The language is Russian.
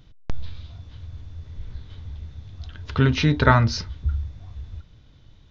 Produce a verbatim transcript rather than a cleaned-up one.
включи транс